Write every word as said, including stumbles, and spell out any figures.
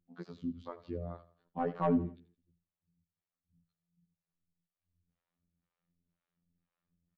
Kısa sürdü sanki ya. Ay kalbim.